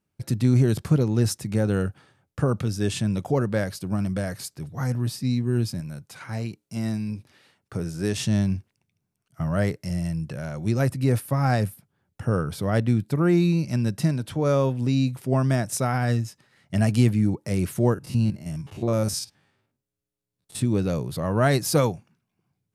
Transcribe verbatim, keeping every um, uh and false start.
to do here is put a list together per position, the quarterbacks, the running backs, the wide receivers, and the tight end position. All right. And uh, we like to give five per. So I do three in the ten to twelve league format size, and I give you a fourteen and plus two of those. All right. So